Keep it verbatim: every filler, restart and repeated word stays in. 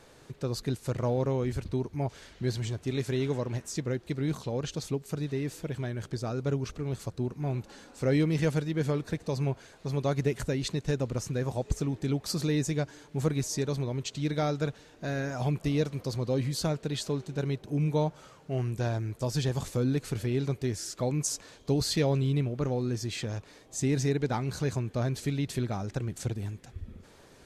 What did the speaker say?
Das gilt für Raro, für Turtmo. Wir müssen uns natürlich fragen, warum hat es die überhaupt gebraucht? Klar ist das Flop für die Dörfer. Ich meine, ich bin selber ursprünglich von Turtmo und freue mich ja für die Bevölkerung, dass man, dass man da gedeckten Einschnitt hat. Aber das sind einfach absolute Luxuslesungen. Man vergisst ja, dass man da mit Steuergeldern äh, hantiert und dass man da haushälterisch sollte damit umgehen. Und ähm, das ist einfach völlig verfehlt. Und das ganze Dossier an ihn im Oberwallis ist äh, sehr, sehr bedenklich. Und da haben viele Leute viel Geld damit verdient.